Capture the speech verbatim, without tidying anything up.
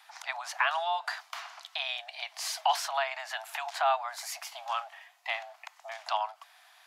It was analog in its oscillators and filter, whereas the sixty-one then moved on